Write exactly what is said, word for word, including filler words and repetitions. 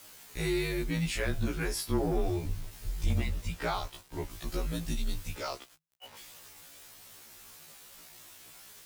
e via dicendo, il resto dimenticato, proprio totalmente dimenticato.